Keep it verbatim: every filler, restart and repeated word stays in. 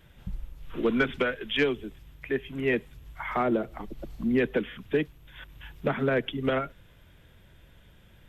والنسبة تجاوزت ثلاثمئة حالة أو مئة ألف متك. نحن كما